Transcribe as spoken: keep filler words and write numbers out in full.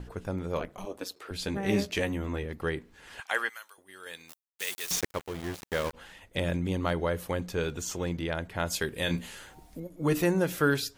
with them. They're like, oh, this person right. is genuinely a great. I remember we were in Vegas a couple of years ago, and me and my wife went to the Celine Dion concert, and within the first